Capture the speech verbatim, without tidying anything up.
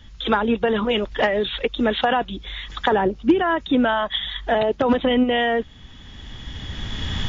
كما علي البلهوين كما الفارابي في القلعه الكبيره كما تو مثلا